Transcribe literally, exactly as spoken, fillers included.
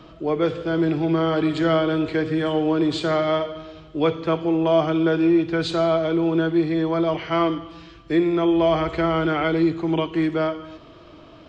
وبث منهما رجالا كثيرا ونساء واتقوا الله الذي تساءلون به والأرحام إن الله كان عليكم رقيبا